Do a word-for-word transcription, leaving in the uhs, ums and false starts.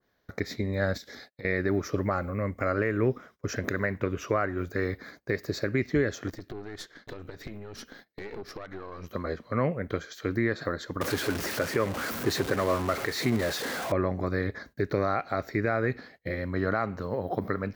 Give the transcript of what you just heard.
que sinas eh, de uso urbano, ¿no? En paralelo, pues o incremento de usuarios de, de este servicio e as solicitudes dos veciños e eh, usuarios do mesmo, ¿no? Entón, estes días habrá o proceso de licitación de sete novas marquesiñas ao longo de, de toda a cidade, eh, mellorando ou complementando